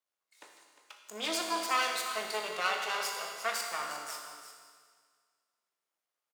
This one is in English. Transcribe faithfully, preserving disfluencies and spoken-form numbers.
The Musical Times printed a digest of press comments.